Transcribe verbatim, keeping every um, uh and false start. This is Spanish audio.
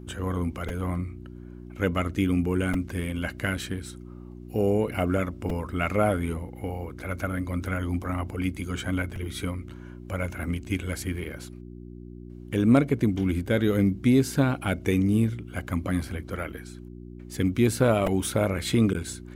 llevar de un paredón, repartir un volante en las calles o hablar por la radio o tratar de encontrar algún programa político ya en la televisión para transmitir las ideas. El marketing publicitario empieza a teñir las campañas electorales. Se empieza a usar jingles